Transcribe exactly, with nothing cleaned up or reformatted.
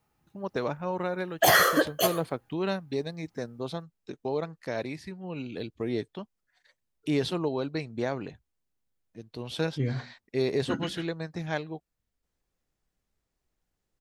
Como te vas a ahorrar el ochenta por ciento de la factura, vienen y te endosan, te cobran carísimo el, el proyecto y eso lo vuelve inviable. Entonces, Ya. eh, eso posiblemente es algo